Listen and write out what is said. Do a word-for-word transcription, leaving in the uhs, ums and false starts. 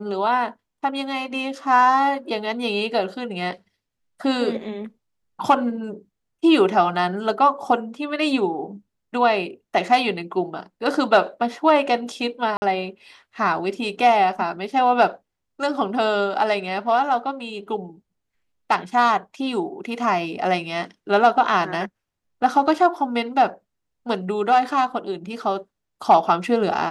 หรือว่าทำยังไงดีคะอย่างนั้นอย่างนี้เกิดขึ้นอย่างเงี้ยคืออืมอืมคนที่อยู่แถวนั้นแล้วก็คนที่ไม่ได้อยู่ด้วยแต่แค่อยู่ในกลุ่มอ่ะก็คือแบบมาช่วยกันคิดมาอะไรหาวิธีแก้ค่ะไม่ใช่ว่าแบบเรื่องของเธออะไรเงี้ยเพราะว่าเราก็มีกลุ่มต่างชาติที่อยู่ที่ไทยอะไรเงี้ยแล้วเราก็อ่านนะ อ่าแล้วเขาก็ชอบคอมเมนต์แบบเหมือนดูด้อยค่าคนอื่นที่เขาขอความช่วยเหลือ